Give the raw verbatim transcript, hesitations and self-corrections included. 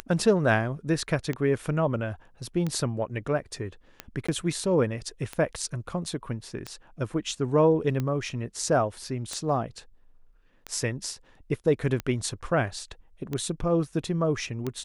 Until now, this category of phenomena has been somewhat neglected, because we saw in it effects and consequences of which the role in emotion itself seemed slight, since, if they could have been suppressed, it was supposed that emotion would